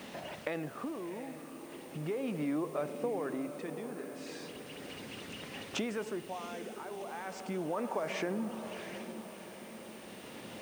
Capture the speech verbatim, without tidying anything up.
And who gave you authority to do this? Jesus replied, I will ask you one question,